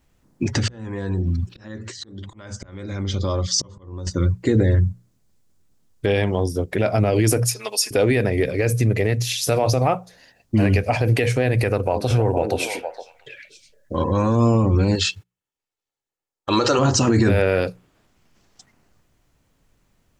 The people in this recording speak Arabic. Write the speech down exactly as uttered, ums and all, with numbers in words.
انت فاهم يعني، في حاجات كتير بتكون عايز تعملها مش هتعرف، سفر مثلا كده يعني. فاهم قصدك. لا انا غيظك سنه بسيطه قوي، انا اجازتي ما كانتش سبعة و7. انا امم. كانت احلى من كده شويه، انا كانت اربعتاشر و14. اه ماشي. عامة واحد صاحبي كده.